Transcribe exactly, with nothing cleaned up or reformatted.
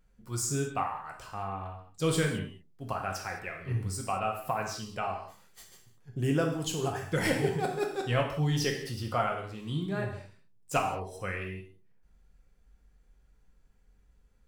不是把它，就算你不把它拆掉，嗯、也不是把它翻新到你认不出来，对，也要铺一些奇奇怪怪的东西，你应该找回